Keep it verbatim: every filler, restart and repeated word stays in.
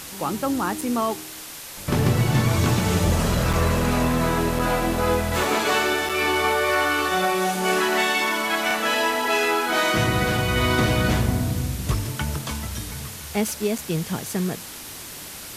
廣東話節目。S B S 電台新聞。